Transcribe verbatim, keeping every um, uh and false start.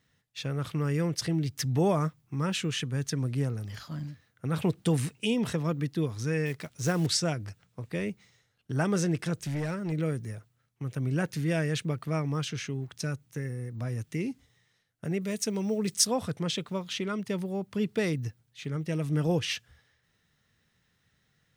שאנחנו היום צריכים לתבוע משהו שבעצם מגיע לנו. נכון. אנחנו תובעים חברת ביטוח, זה, זה המושג, אוקיי? למה זה נקרא תביעה? אני לא יודע. זאת אומרת, המילה תביעה יש בה כבר משהו שהוא קצת אה, בעייתי. אני בעצם אמור לצרוך את מה שכבר שילמתי עבורו פרי-פייד, שילמתי עליו מראש.